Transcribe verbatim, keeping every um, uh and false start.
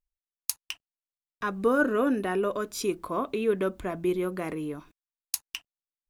aboro ndalo ochiko iyudo prabiriyo gariyo.